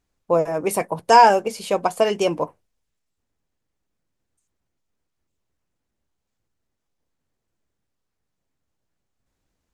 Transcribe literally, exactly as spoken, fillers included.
pues ves acostado, qué sé yo, pasar el tiempo.